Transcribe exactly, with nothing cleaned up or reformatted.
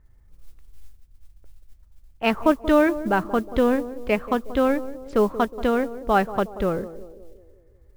এসত্তৰ, বাসত্তৰ, তেসত্তৰ, চৌসত্তৰ, পঁয়সত্তৰ